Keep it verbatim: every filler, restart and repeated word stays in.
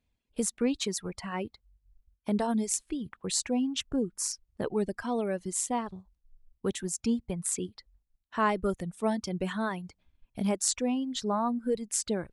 His breeches were tight, and on his feet were strange boots that were the color of his saddle, which was deep in seat, high both in front and behind, and had strange long hooded stirrups.